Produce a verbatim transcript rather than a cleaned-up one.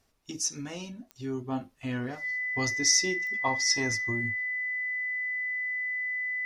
Its main urban area was the city of Salisbury.